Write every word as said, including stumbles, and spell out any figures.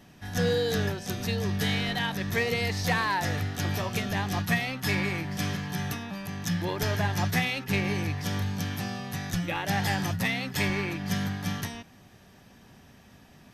Uh, so till then I'll be pretty shy. I'm talking about my pancakes. What about my pancakes? Gotta have my pancakes.